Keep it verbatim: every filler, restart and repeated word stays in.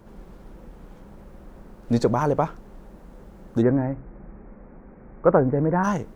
หนีจากบ้านเลยปะหรือยังไงก็ตัดสินใจไม่ได้